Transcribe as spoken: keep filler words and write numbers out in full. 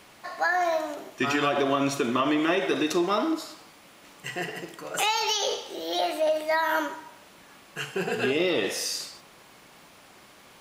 Did you like the ones that Mummy made, the little ones? Of course. Yes.